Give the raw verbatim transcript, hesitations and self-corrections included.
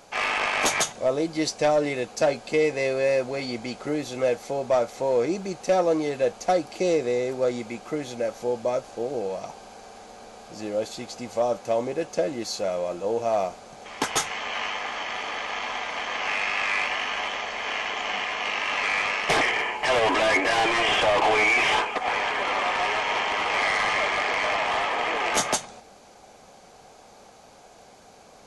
Well, he'd just tell you to take care there where, where you be cruising that four by four. He'd be telling you to take care there where you be cruising that four by four. zero sixty-five told me to tell you so. Aloha. Hello, Black Diamond, Southwest.